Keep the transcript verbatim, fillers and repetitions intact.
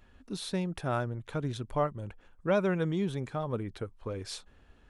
At the same time, in Cuddy's apartment, rather an amusing comedy took place.